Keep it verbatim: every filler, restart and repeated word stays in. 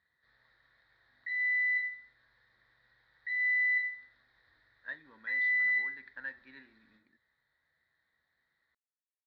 ايوه ماشي، ما انا بقول لك انا الجيل ال-